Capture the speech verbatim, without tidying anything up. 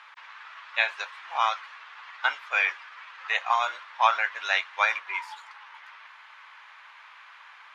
As the fog unfurled, they all hollered like wild beasts.